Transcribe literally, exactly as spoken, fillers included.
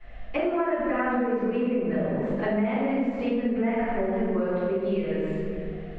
In one of Darnley's weaving mills, a man named Stephen Blackwell had worked for years.